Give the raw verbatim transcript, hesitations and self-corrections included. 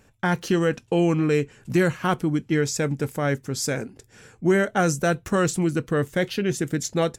accurate only, they're happy with their seventy-five percent. Whereas that person who is the perfectionist, if it's not